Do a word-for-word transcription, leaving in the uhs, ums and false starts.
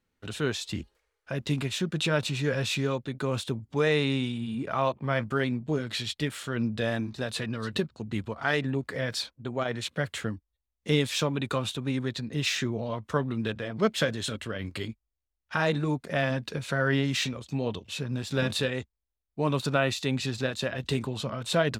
the first tip. I think it supercharges your S E O because the way our, my brain works is different than, let's say, neurotypical people. I look at the wider spectrum. If somebody comes to me with an issue or a problem that their website is not ranking, I look at a variation of models. And as, let's say, one of the nice things is, let's say, I think also outside